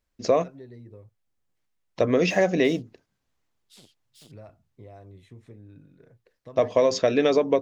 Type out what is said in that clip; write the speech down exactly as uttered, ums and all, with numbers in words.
صح. قبل العيد اه. طب ما فيش حاجة في العيد؟ لا يعني شوف ال... طب طب خلينا خلاص خلينا نظبط